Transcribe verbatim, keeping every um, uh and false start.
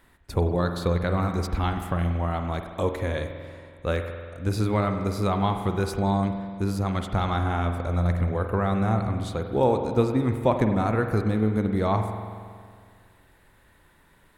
to work. So like I don't have this time frame where I'm like, okay, like this is what I'm, this is, I'm off for this long, this is how much time I have, and then I can work around that. I'm just like, whoa, does it even fucking matter? Because maybe I'm going to be off